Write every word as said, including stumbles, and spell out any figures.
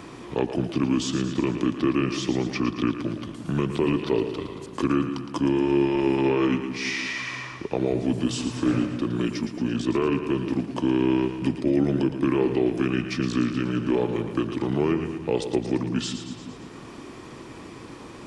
Acum trebuie să intrăm pe teren și să luăm cele trei puncte. Mentalitatea. Cred că aici am avut de suferit în meciul cu Israel, pentru că după o lungă perioadă au venit cincizeci de mii de oameni pentru noi. Asta vorbise